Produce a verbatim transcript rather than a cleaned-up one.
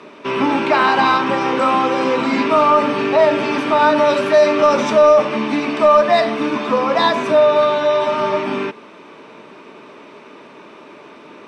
Un caramelo de limón en mis manos tengo yo y con él tu corazón.